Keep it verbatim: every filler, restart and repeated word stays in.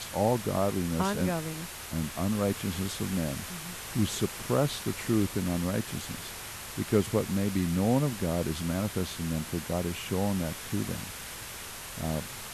all godliness and, and unrighteousness of men, mm-hmm. who suppress the truth in unrighteousness, because what may be known of God is manifest in them, for God has shown that to them. Uh,